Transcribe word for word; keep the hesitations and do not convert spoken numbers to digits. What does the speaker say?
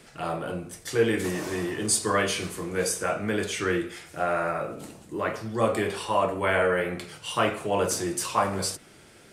Um, and clearly the, the inspiration from this, that military, uh, like rugged, hard-wearing, high-quality, timeless